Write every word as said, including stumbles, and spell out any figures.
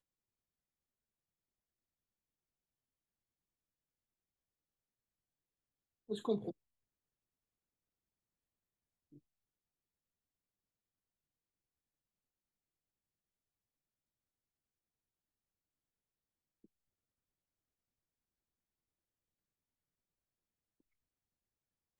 Je comprends.